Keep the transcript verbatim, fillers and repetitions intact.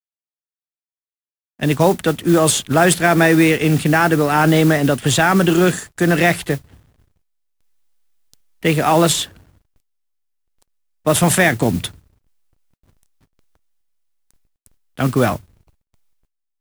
En ik hoop dat u als luisteraar mij weer in genade wil aannemen en dat we samen de rug kunnen rechten tegen alles wat van ver komt. Dank u wel.